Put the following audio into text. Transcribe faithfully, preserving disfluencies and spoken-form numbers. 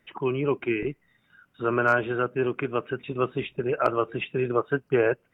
školní roky. To znamená, že za ty roky dvacet tři dvacet čtyři a dvacet čtyři dvacet pět